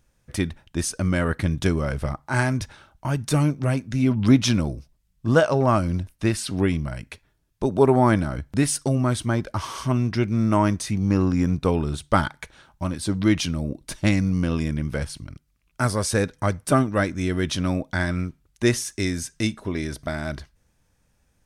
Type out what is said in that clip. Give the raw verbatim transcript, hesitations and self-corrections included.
this American do-over, and I don't rate the original, let alone this remake. But what do I know? This almost made one hundred ninety million dollars back on its original ten million dollars investment. As I said, I don't rate the original, and this is equally as bad.